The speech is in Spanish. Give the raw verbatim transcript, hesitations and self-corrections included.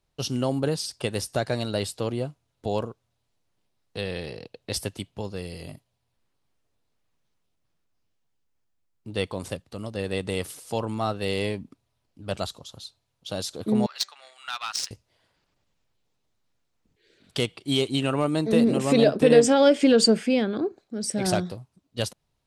los nombres que destacan en la historia por eh, este tipo de, de concepto, ¿no? De, de- de forma de ver las cosas. O sea, es, es como, es como una base. Que, y, y normalmente, Ujú, filo- pero es normalmente, algo de filosofía, ¿no? O sea, exacto, ya está.